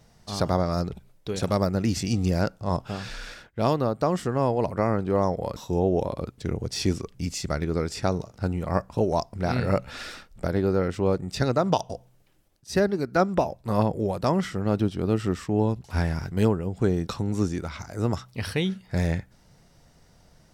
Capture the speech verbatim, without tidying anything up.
小八百万的、啊、对、啊，小八百万的利息一年啊。啊然后呢，当时呢，我老丈人就让我和我就是我妻子一起把这个字签了，他女儿和我我们俩人把这个字说你签个担保。签这个担保呢，我当时呢就觉得是说，哎呀，没有人会坑自己的孩子嘛。嘿，哎。